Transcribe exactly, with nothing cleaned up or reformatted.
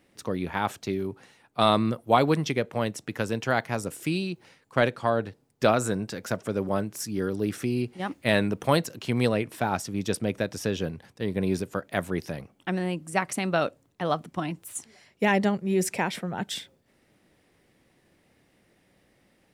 score, you have to. Um, why wouldn't you get points? Because Interac has a fee. Credit card doesn't, except for the once yearly fee. Yep. And the points accumulate fast if you just make that decision that you're going to use it for everything. I'm in the exact same boat. I love the points. Yeah, I don't use cash for much.